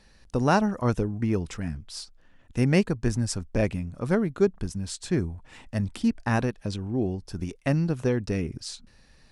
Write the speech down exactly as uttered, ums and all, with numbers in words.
The latter are the real tramps. They make a business of begging, a very good business too, and keep at it as a rule to the end of their days.